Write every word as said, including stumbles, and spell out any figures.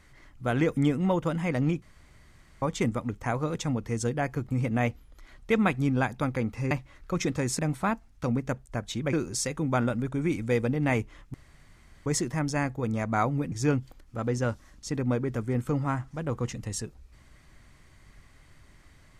Và liệu những mâu thuẫn hay là nghi có triển vọng được tháo gỡ trong một thế giới đa cực như hiện nay? Tiếp mạch nhìn lại toàn cảnh thế, câu chuyện thời sự đăng phát, tổng biên tập tạp chí Bạch Tự sẽ cùng bàn luận với quý vị về vấn đề này với sự tham gia của nhà báo Nguyễn Dương. Và bây giờ xin được mời biên tập viên Phương Hoa bắt đầu câu chuyện thời sự.